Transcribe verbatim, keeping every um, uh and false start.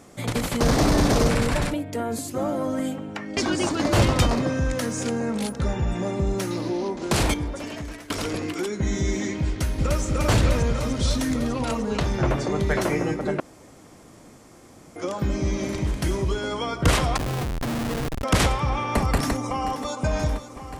If you let me down slowly.